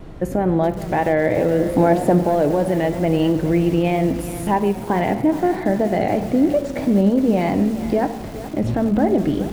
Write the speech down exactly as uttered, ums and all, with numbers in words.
This one looked better. It was more simple. It wasn't as many ingredients. Happy Planet. I've never heard of it. I think it's Canadian. Yep. It's from Burnaby.